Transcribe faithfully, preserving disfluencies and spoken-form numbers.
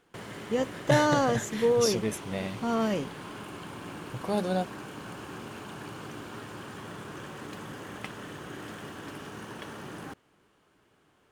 やったー、すご一緒い。ですね。はい。僕はどな、